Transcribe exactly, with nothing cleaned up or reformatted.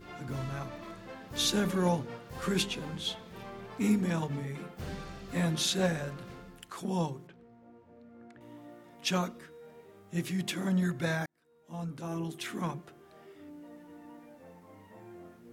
ago now, several Christians emailed me and said, quote, Chuck, if you turn your back on Donald Trump,